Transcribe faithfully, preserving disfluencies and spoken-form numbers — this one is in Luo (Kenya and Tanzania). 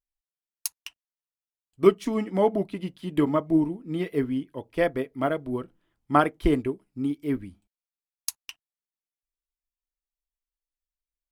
Dho chuny ma obuki gi kido ma buru ni e wi okebe marabuor mar kendo ni e wi